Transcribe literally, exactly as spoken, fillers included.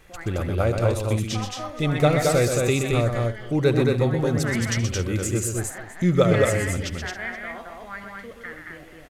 Ich will am Lighthouse Beach, dem Gulfside State Park oder dem Bonbons Beach unterwegs ist, überall sieht man Schnee.